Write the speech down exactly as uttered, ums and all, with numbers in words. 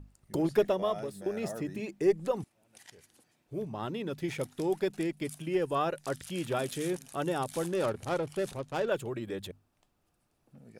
કોલકાતામાં બસોની સ્થિતિ એકદમ... હું માની નથી શકતો કે તે કેટલીય વાર અટકી જાય છે અને આપણને અડધા રસ્તે ફસાયેલા છોડી દે છે.